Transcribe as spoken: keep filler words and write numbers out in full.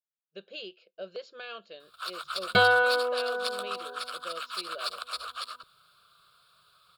The peak of this mountain is over two thousand meters above sea level.